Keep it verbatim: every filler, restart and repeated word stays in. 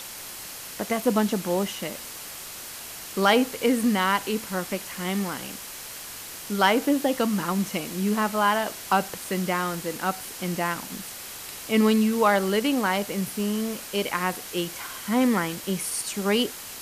But that's a bunch of bullshit. Life is not a perfect timeline. Life is like a mountain. You have a lot of ups and downs and ups and downs. And when you are living life and seeing it as a timeline, a straight